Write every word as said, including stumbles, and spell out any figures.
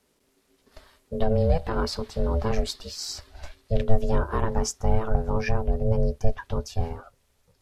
Dominé par un sentiment d'injustice, il devient Alabaster, le vengeur de l'humanité tout entière.